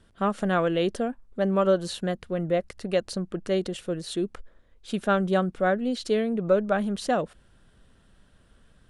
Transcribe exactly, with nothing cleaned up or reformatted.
Half an hour later, when Mother de Smet went back to get some potatoes for the soup, she found Jan proudly steering the boat by himself.